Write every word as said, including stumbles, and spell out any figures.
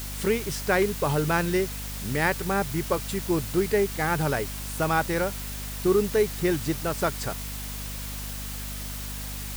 Freestyle पहलवानले म्याटमा विपक्षीको दुईटै काँधलाई समातेर तुरुन्तै खेल जित्न सक्छ।